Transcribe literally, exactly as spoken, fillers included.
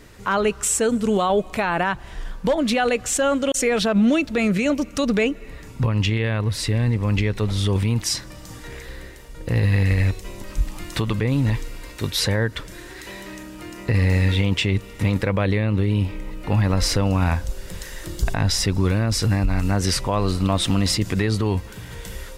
Alexandro Alcará. Bom dia, Alexandro, seja muito bem-vindo, tudo bem? Bom dia, Luciane, bom dia a todos os ouvintes. É, tudo bem, né? Tudo certo. É, a gente vem trabalhando aí com relação à a, a segurança, né, na, nas escolas do nosso município desde o